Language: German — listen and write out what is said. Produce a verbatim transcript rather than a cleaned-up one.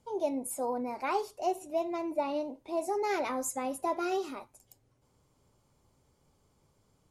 Schengenzone reicht es, wenn man seinen Personalausweis dabei hat.